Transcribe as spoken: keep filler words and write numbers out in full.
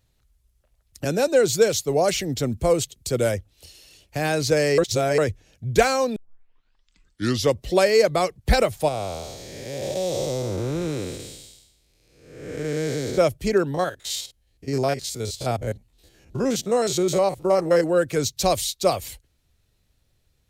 And then there's this. The Washington Post today has a, a down is a play about pedophiles. Stuff Peter Marks. He likes this topic. Bruce Norris's off-Broadway work is tough stuff.